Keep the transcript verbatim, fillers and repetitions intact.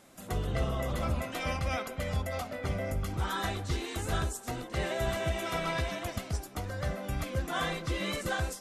My Jesus today.